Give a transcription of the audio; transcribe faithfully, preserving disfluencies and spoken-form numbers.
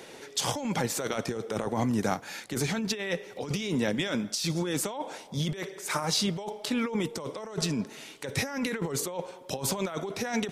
처음 발사가 되었다라고 합니다. 그래서 현재 어디에 있냐면 지구에서 이백사십억 킬로미터 떨어진, 그러니까 태양계를 벌써 벗어나고 태양계